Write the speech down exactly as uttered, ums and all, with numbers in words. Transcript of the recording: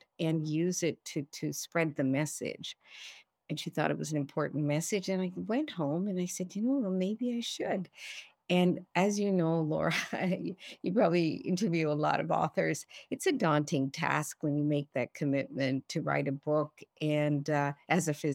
and use it to to spread the message. And she thought it was an important message. And I went home and I said, you know, well, maybe I should. And as you know, Laura, you probably interview a lot of authors. It's a daunting task when you make that commitment to write a book. And uh, as a